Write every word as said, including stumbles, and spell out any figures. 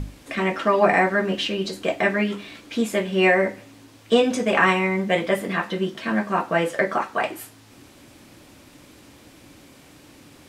kind of curl wherever. Make sure you just get every piece of hair into the iron, but it doesn't have to be counterclockwise or clockwise.